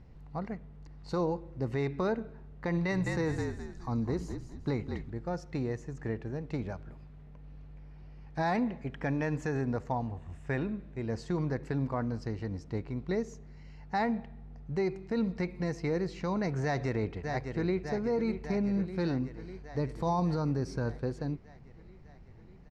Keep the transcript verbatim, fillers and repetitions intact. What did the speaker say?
Alright. So the vapor condenses on this plate because T S is greater than T W. And it condenses in the form of a film. We will assume that film condensation is taking place, and the film thickness here is shown exaggerated. Actually, it is a very thin film that forms on this surface, and